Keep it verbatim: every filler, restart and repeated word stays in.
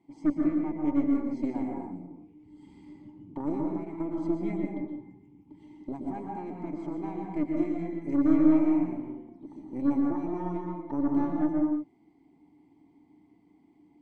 sistema penitenciario, poder para conocimiento, la falta de personal que tiene el I N R, en la cual hoy contamos